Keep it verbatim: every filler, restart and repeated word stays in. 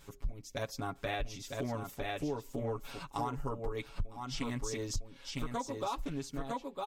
points. That's not bad. She's That's four and bad. four, four, four, four on her break point chances. For Coco Gauff in this match.